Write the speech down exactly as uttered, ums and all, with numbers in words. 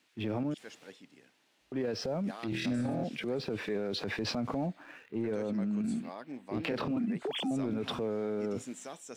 J'ai vraiment... Je verspreche dir. À ça, et finalement, tu vois, ça fait ça fait cinq ans et, euh, et quatre-vingt-dix pour cent de notre